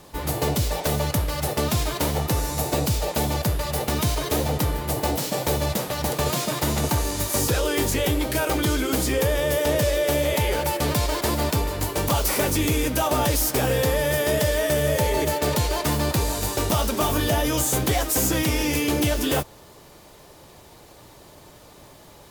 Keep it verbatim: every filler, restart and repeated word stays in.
Целый день кормлю людей, подходи, давай скорей. Подбавляю специи не для